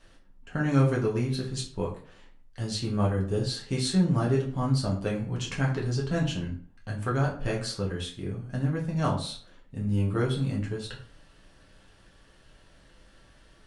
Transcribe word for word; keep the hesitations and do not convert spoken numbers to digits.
Turning over the leaves of his book as he muttered this, he soon lighted upon something which attracted his attention, and forgot Peg Sliderskew and everything else in the engrossing interest